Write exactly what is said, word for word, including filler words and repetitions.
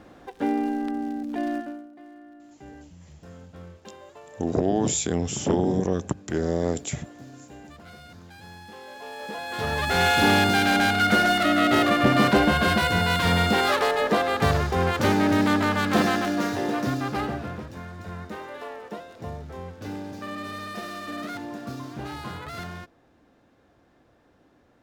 восемь сорок пять.